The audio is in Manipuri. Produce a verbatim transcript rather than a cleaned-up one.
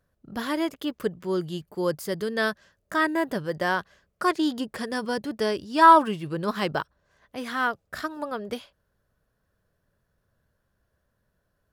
ꯚꯥꯔꯠꯀꯤ ꯐꯨꯠꯕꯣꯜꯒꯤ ꯀꯣꯆ ꯑꯗꯨꯅ ꯀꯥꯟꯅꯗꯕꯗ ꯀꯔꯤꯒꯤ ꯈꯠꯅꯕ ꯑꯗꯨꯗ ꯌꯥꯎꯔꯨꯔꯤꯕꯅꯣ ꯍꯥꯏꯕ ꯑꯩꯍꯥꯛ ꯈꯪꯕ ꯉꯝꯗꯦ ꯫